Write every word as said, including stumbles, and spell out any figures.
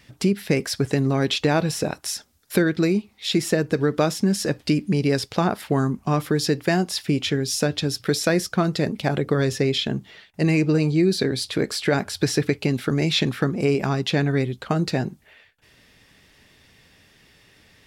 deepfakes within large datasets. Thirdly, she said the robustness of Deep Media's platform offers advanced features such as precise content categorization, enabling users to extract specific information from A I-generated content.